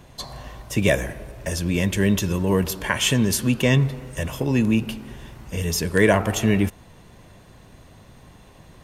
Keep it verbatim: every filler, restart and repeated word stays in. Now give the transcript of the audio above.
together as we enter into the Lord's Passion this weekend and Holy Week. It is a great opportunity